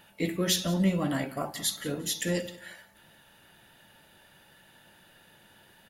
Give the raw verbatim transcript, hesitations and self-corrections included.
It was only when I got this close to it